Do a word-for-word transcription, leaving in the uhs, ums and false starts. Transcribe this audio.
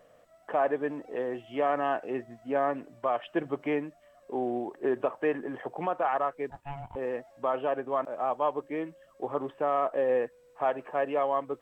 كاربن جيانا زيان باشتر بكن وضغط الحكومة العراقية باجار دوان آبا بكن وهروسا هاري كاريا وان بكن